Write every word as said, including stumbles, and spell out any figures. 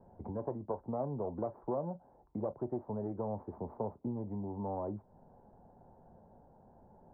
Avec Nathalie Portman, dans Black Swan, il a prêté son élégance et son sens inné du mouvement à